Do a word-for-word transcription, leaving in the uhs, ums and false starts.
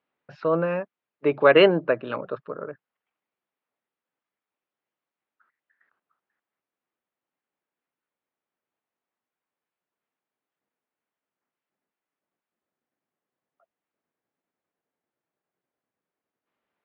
zona de cuarenta kilómetros por hora.